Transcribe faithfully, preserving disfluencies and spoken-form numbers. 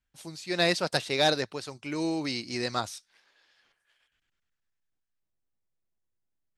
funciona eso hasta llegar después a un club y, y demás.